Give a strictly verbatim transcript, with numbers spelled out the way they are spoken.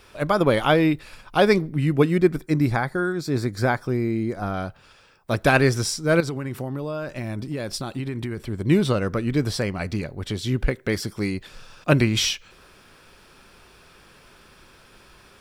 And by the way, I I think you, what you did with Indie Hackers is exactly uh, like that is this that is a winning formula. And yeah, it's not you didn't do it through the newsletter, but you did the same idea, which is you picked basically a niche.